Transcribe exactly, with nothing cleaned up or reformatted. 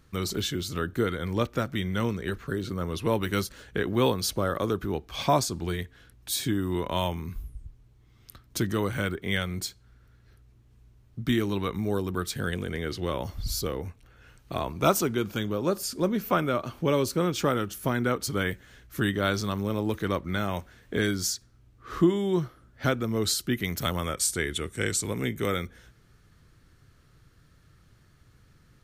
those issues that are good, and let that be known that you're praising them as well, because it will inspire other people possibly to um to go ahead and be a little bit more libertarian leaning as well. So um that's a good thing. But let's let me find out what I was going to try to find out today for you guys, and I'm going to look it up now, is who had the most speaking time on that stage. Okay, so let me go ahead and